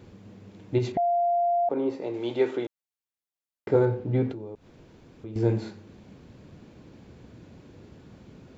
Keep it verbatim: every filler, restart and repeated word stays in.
Disputes between companies and media freedom occur due to a variety of reasons.